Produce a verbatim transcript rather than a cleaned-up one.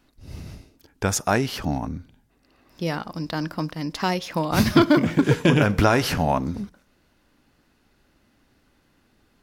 Das Eichhorn. Ja, und dann kommt ein Teichhorn. Und ein Bleichhorn.